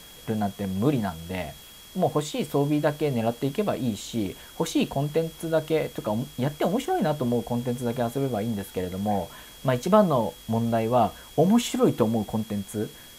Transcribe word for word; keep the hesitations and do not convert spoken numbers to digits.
るなんて無理なんで、もう欲しい装備だけ狙っていけばいいし、欲しいコンテンツだけとかやって面白いなと思うコンテンツだけ遊べばいいんですけれども、まあ一番の問題は面白いと思うコンテンツ